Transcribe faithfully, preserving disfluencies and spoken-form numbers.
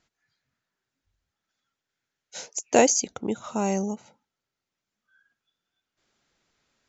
стасик михайлов